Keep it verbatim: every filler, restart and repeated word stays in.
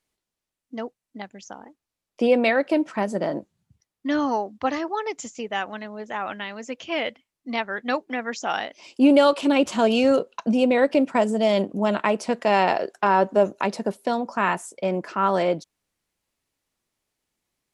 Nope, never saw it. The American President. No, but I wanted to see that when it was out when I was a kid. Never. Nope, never saw it. You know, can I tell you, The American President, when I took a uh, the I took a film class in college,